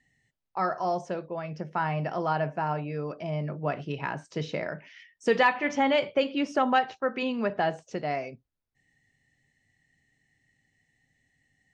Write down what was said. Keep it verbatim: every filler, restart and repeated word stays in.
are also going to find a lot of value in what he has to share. So Doctor Tennant, thank you so much for being with us today.